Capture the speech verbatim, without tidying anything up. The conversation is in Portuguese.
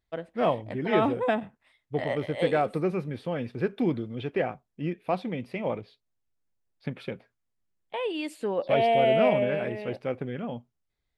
Não, beleza. Então, Vou com você é, é pegar isso. todas as missões, fazer tudo no G T A. E facilmente, cem horas. cem por cento. É isso. Só a história não, né? Aí só a É... história também não.